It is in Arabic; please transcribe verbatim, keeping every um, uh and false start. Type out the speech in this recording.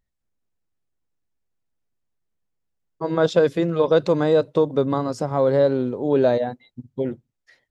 هم شايفين لغتهم هي التوب بمعنى صح، واللي هي الأولى يعني. كله